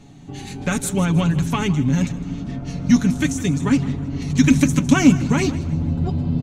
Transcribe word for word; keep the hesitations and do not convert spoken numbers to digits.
That's why I wanted to find you, man. You can fix things, right? You can fix the plane, right?